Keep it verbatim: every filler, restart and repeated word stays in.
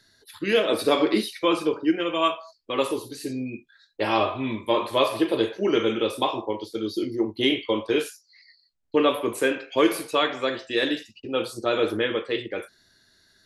Früher, also da wo ich quasi noch jünger war, war das noch so ein bisschen, ja, hm, war, du warst auf jeden Fall der Coole, wenn du das machen konntest, wenn du es irgendwie umgehen konntest. hundert Prozent. Heutzutage, sage ich dir ehrlich, die Kinder wissen teilweise mehr über Technik als